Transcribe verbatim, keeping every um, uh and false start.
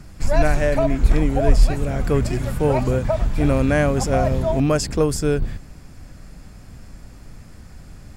Not had any, any relationship with our coaches before, but you know now it's uh, we're much closer.